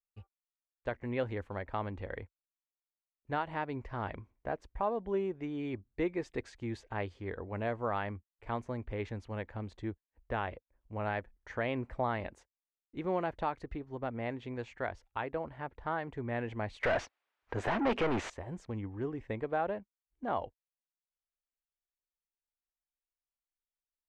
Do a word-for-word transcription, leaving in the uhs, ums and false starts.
Doctor Neil here for my commentary. Not having time. That's probably the biggest excuse I hear whenever I'm counseling patients when it comes to diet, when I've trained clients, even when I've talked to people about managing their stress. I don't have time to manage my stress. Does that make any sense when you really think about it? No.